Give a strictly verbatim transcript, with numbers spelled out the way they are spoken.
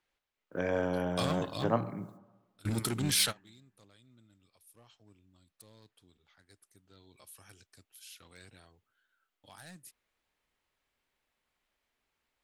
آآ آه، آه. الدرام إمم، المطربين إمم. الشعبيين طالعين من الأفراح والنايتات والحاجات كده، والأفراح اللي كانت في الشوارع و... وعادي.